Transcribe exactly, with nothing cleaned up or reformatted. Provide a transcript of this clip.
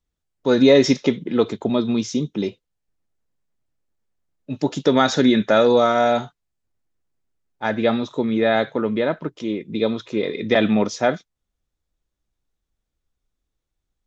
Podría decir que lo que como es muy simple, un poquito más orientado a, a, digamos, comida colombiana, porque digamos que de almorzar,